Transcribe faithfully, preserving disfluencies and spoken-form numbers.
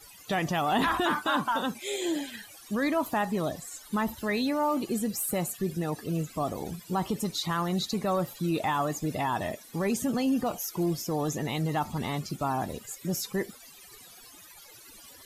Don't tell her. Rude or fabulous? My three-year-old is obsessed with milk in his bottle, like it's a challenge to go a few hours without it. Recently, he got school sores and ended up on antibiotics. The script